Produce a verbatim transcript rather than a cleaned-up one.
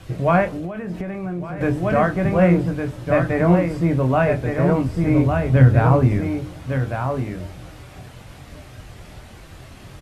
Why? What is getting them to this dark place to this dark that they don't see the light, that they don't see the light, their value, their value.